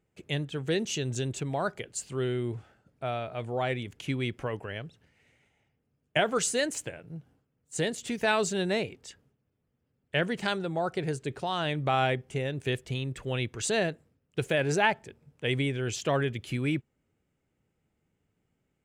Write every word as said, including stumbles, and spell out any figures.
interventions into markets through uh, a variety of Q E programs. Ever since then, since two thousand eight, every time the market has declined by ten, fifteen, twenty percent, the Fed has acted. They've either started a Q E